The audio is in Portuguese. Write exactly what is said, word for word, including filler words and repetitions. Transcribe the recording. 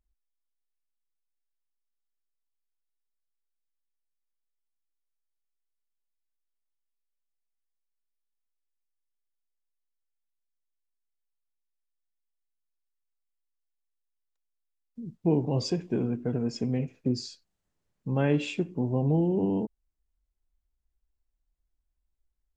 Pô, com certeza, cara, vai ser bem difícil. Mas, tipo, vamos.